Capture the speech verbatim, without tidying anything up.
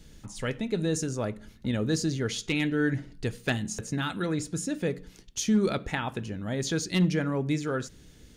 Right? Think of this as like, you know, this is your standard defense. It's not really specific to a pathogen, right? It's just in general, these are our